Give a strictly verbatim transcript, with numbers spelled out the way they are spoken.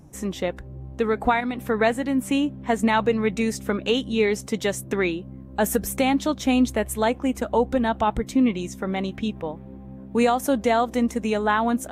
citizenship, the requirement for residency has now been reduced from eight years to just three, a substantial change that's likely to open up opportunities for many people. We also delved into the allowance